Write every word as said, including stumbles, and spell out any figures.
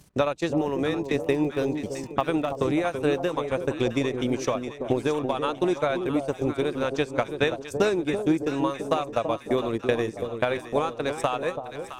dar acest monument este încă închis. Avem datoria să redăm această clădire Timișoara. Muzeul Banatului, care ar trebui să funcționeze în acest castel, stă înghesuit în mansarda bastionului Tereziu, care exponatele sale